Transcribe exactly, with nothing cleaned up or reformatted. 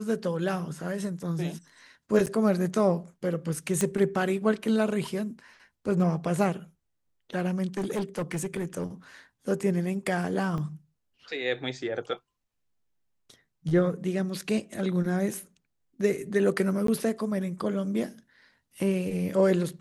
de todo lado, ¿sabes? Sí, Entonces, puedes comer de todo, pero pues que se prepare igual que en la región, pues no va a pasar. Claramente el, el toque secreto lo tienen en cada lado. sí, es muy cierto. Yo, digamos que alguna vez de, de lo que no me gusta de comer en Colombia, eh, o de los